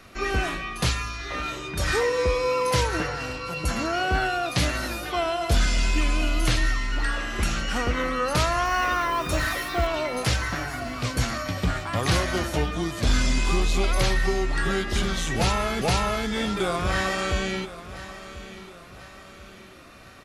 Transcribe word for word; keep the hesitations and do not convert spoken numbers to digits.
Bitches whine, whine and dine.